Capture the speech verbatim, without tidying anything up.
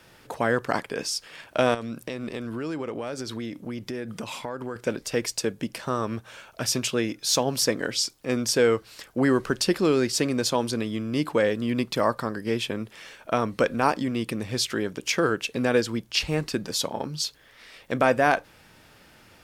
choir practice. Um, and, and really what it was is we, we did the hard work that it takes to become essentially psalm singers. And so we were particularly singing the Psalms in a unique way and unique to our congregation, um, but not unique in the history of the church. And that is we chanted the Psalms. And by that,